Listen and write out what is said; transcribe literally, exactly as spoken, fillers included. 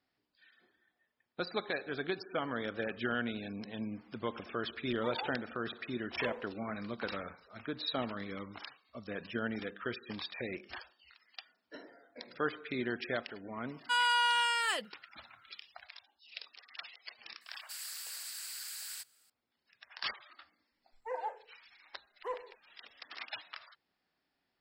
Let's look at, there's a good summary of that journey in, in the book of First Peter. Let's turn to First Peter chapter one and look at a, a good summary of, of that journey that Christians take. First Peter chapter one. Dad!